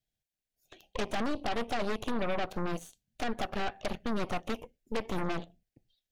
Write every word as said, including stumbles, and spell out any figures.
Eta ni pareta haiekin logoratu naiz, tantaka erpinetatik, beti umel.